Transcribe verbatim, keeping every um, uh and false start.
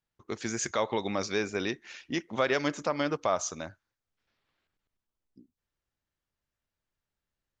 Eu fiz esse cálculo algumas vezes ali. E varia muito o tamanho do passo, né?